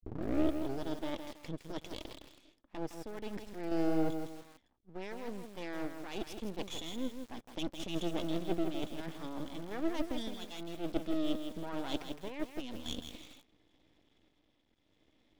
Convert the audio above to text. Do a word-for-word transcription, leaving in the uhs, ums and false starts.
were a little bit conflicted. I was sorting through where was there right conviction, I think changes that needed to be made in our home, and where was I feeling like I needed to be more like their family.